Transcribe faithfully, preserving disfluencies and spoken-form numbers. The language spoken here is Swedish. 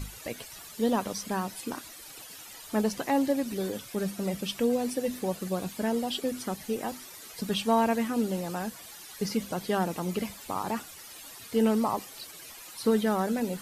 Vi lärde oss rädsla. Men desto äldre vi blir och desto mer förståelse vi får för våra föräldrars utsatthet, så försvarar vi handlingarna i syfte att göra dem greppbara. Det är normalt. Så gör människor.